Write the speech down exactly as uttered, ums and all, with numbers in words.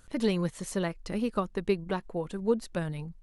Fiddling with the selector, he got the big Blackwater woods burning.